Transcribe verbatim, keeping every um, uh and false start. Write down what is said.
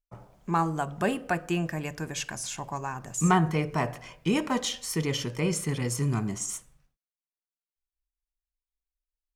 Man labai patinka lietuviškas šokoladas. Man taip pat, ypač su riešutais ir razinomis.